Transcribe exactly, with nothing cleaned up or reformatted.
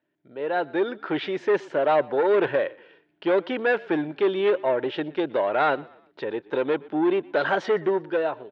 मेरा दिल खुशी से सराबोर है क्योंकि मैं फिल्म के लिए ऑडिशन के दौरान चरित्र में पूरी तरह से डूब गया हूँ।